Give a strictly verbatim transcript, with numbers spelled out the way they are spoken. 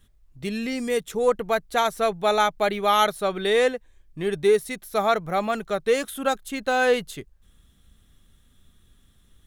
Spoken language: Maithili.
दिल्लीमे छोट बच्चासभ बला परिवारसभ लेल निर्देशित शहर भ्रमण कतेक सुरक्षित अछि?